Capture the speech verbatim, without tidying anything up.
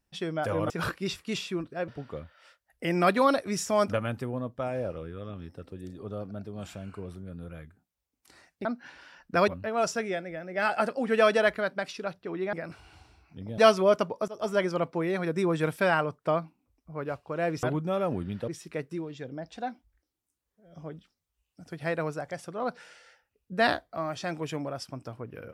ő már a kis, kis puka. Én nagyon, viszont... Bementél volna pályára, vagy valami? Tehát, hogy így oda mentél volna Sánkóhoz, milyen öreg? Igen, de hogy van. Valószínűleg igen, igen, igen. Hát úgy, hogy a gyerekemet megsiratja, úgy igen. igen. igen. Ugye az volt, az, az, az egész van a poén, hogy a Diózsér felállotta, hogy akkor elviszik úgy, mint a... viszik egy Diózsér meccsre, hogy, hát, hogy helyrehozzák ezt a dolgot. De a Sánkó Zsombor azt mondta, hogy